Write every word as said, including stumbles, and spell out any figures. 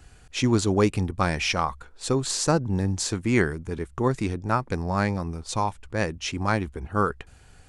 She was awakened by a shock, so sudden and severe that if Dorothy had not been lying on the soft bed, she might have been hurt.